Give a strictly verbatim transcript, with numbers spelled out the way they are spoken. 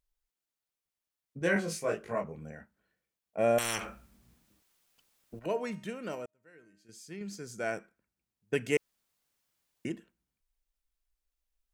There's a slight problem there. Uh, what we do know, at the very least, it seems is that the game